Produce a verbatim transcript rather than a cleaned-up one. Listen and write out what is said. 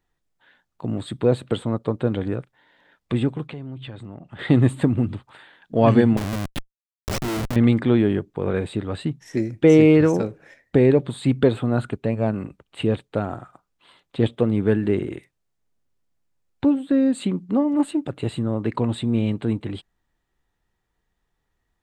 como si pueda ser persona tonta en realidad, pues yo creo que hay muchas, ¿no? En este mundo, o Ujú. habemos, y me incluyo yo, podría decirlo así, Sí, sí, pues pero, todo. pero pues sí personas que tengan cierta, cierto nivel de, pues de, sim- no, no simpatía, sino de conocimiento, de inteligencia